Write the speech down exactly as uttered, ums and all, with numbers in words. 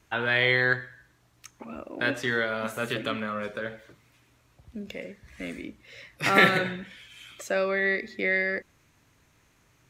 There. Whoa. That's your uh, that's your thumbnail right there. Okay, maybe. Um, so we're here